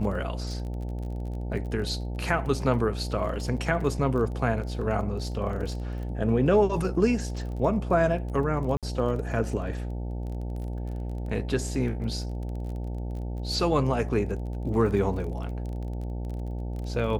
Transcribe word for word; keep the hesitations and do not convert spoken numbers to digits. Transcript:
somewhere else. Like, there's countless number of stars and countless number of planets around those stars, and we know of at least one planet around one star that has life. And it just seems so unlikely that we're the only one. So,